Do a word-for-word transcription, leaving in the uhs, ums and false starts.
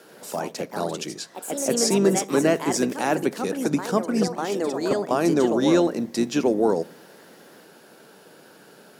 technologies. At Siemens, Lynette is an advocate for the companies to combine the real and digital world.